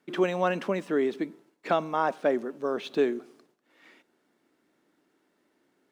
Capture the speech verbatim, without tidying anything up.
twenty-one and twenty-three has become my favorite verse too.